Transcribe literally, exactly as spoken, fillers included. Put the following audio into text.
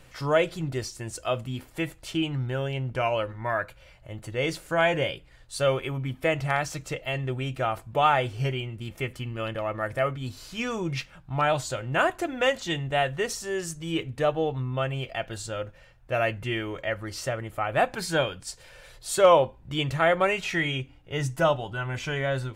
striking distance of the fifteen million dollar mark. And today's Friday, so it would be fantastic to end the week off by hitting the fifteen million dollar mark. That would be a huge milestone. Not to mention that this is the double money episode that I do every seventy-five episodes. So the entire money tree is doubled. And I'm going to show you guys